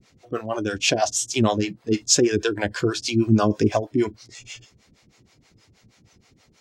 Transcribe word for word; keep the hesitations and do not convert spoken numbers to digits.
open one of their chests, you know, they, they say that they're going to curse you even though they help you.